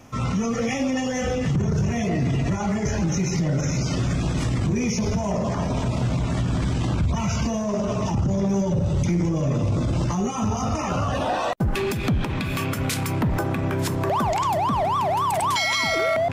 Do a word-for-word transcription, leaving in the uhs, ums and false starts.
Your eminent good friend, brothers and sisters, we support Pastor Apollo Kibuloy. Allahu Akbar!